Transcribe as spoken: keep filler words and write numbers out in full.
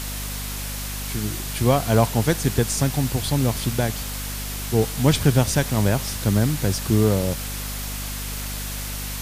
Tu, tu vois, alors qu'en fait, c'est peut-être cinquante pour cent de leur feedback. Bon, moi, je préfère ça que l'inverse, quand même, parce que... Euh,